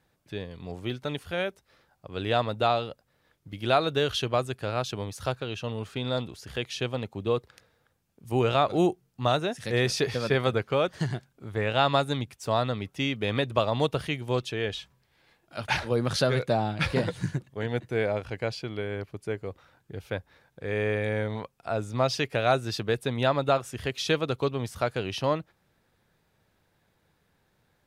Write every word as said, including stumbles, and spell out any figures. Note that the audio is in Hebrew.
מוביל את הנבחרת, אבל ים הדר, בגלל הדרך שבה זה קרה, שבמשחק הראשון מול פינלנד, הוא שיחק שבע נקודות, והוא הראה, הוא, מה זה? שבע דקות, והראה מה זה מקצוען אמיתי, באמת ברמות הכי גבוהות שיש. רואים עכשיו את ה... כן. רואים את ההרחקה של פוצקו. יפה. אז מה שקרה זה שבעצם ים הדר שיחק שבע דקות במשחק הראשון,